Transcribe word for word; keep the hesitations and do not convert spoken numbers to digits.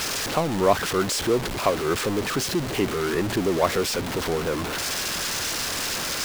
Tom Rockford spilled the powder from the twisted paper into the water set before him.